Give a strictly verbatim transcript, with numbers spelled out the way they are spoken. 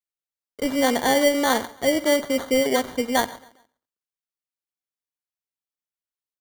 is none other than able to do what is not.